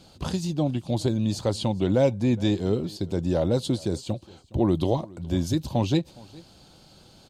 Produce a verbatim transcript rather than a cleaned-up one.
président du conseil d'administration de l'A D D E, c'est-à-dire l'Association pour le droit des étrangers